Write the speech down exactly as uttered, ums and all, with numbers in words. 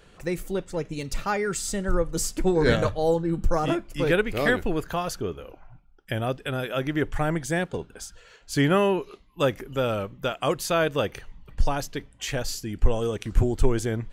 They flipped like the entire center of the store yeah. into all new product. You, you got to be oh, careful yeah. with Costco though, and I'll and I'll give you a prime example of this. So you know, like the the outside like plastic chests that you put all like your pool toys in.